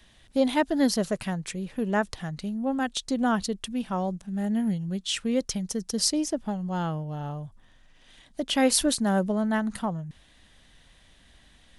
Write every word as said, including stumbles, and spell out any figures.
The inhabitants of the country, who loved hunting, were much delighted to behold the manner in which we attempted to seize upon Wauwau. The chase was noble and uncommon.